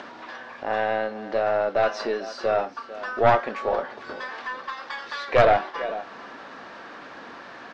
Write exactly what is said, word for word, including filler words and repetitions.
and uh, that's his uh, wah controller. Just gotta